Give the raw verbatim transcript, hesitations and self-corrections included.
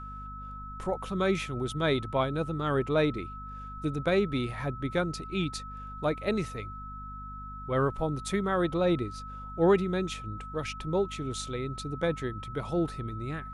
Proclamation was made by another married lady that the baby had begun to eat like anything, whereupon the two married ladies already mentioned rushed tumultuously into the bedroom to behold him in the act.